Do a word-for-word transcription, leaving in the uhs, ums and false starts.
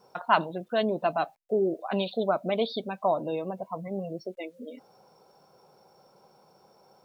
รักษามึงเป็นเพื่อนอยู่แต่แบบกูอันนี้กูแบบไม่ได้คิดมาก่อนเลยว่ามันจะทำให้มึงรู้สึกอย่างนี้